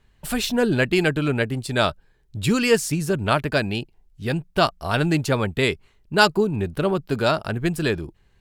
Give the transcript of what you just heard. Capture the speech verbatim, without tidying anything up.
Professional నటీనటులు నటించిన Julius Caesar నాటకాన్ని ఎంత ఆనందించామంటే నాకు నిద్రమత్తుగా అనిపించలేదు.